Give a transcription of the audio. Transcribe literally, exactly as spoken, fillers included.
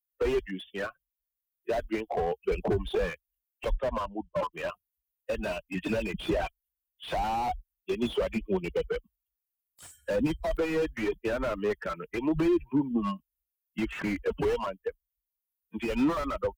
Pay Lucia, that drink call when come say, Doctor Mahmoud Bamia, and uh, is in an area, Sa, Yeniswadi Unibebe. And if I pay Diana American, a mobile room, if we a poem and them. The another doctor